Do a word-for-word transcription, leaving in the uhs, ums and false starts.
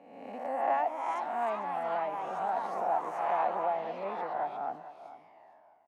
Time in my life was not just about this guy who I had a major crush on.